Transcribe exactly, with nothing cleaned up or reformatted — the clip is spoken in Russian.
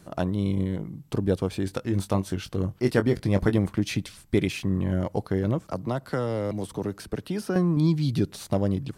Они трубят во все инстанции, что эти объекты необходимо включить в перечень ОКНов. Однако Moscore экспертиза не видит оснований для